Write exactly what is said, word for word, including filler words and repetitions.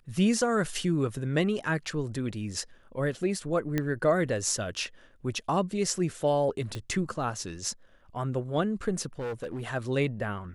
These are a few of the many actual duties, or at least what we regard as such, which obviously fall into two classes, on the one principle that we have laid down.